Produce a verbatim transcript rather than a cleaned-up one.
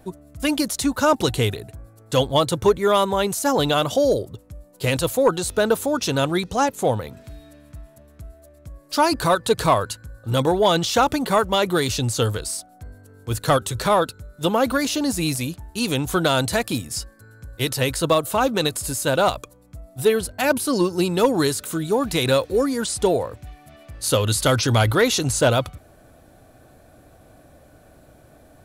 Think it's too complicated? Don't want to put your online selling on hold? Can't afford to spend a fortune on replatforming? Try Cart to Cart, number one shopping cart migration service. With Cart to Cart, the migration is easy, even for non-techies. It takes about five minutes to set up. There's absolutely no risk for your data or your store. So to start your migration setup,